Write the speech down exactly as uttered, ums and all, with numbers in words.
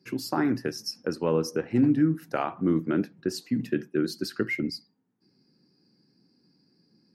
social scientists, as well as the Hindutva movement, disputed those descriptions.